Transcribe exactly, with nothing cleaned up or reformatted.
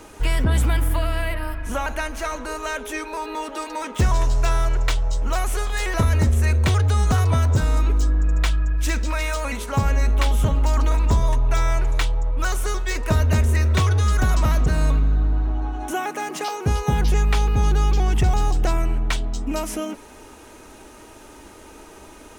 Zaten çaldılar tüm umudumu çoktan. Nasıl bir lanetse kurtulamadım. Çıkmıyor hiç, lanet olsun burnum boktan. Nasıl bir kaderse durduramadım. Zaten çaldılar tüm umudumu çoktan. Nasıl